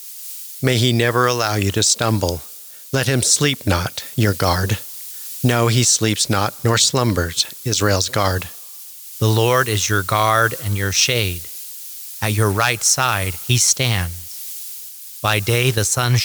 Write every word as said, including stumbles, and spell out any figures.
May he never allow you to stumble. Let him sleep not, your guard. No, he sleeps not, nor slumbers, Israel's guard. The Lord is your guard and your shade. At your right side he stands. By day the sun